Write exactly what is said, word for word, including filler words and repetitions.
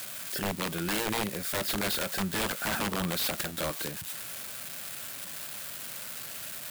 Tribo de Levi e faciles attender Aharon le sacerdote.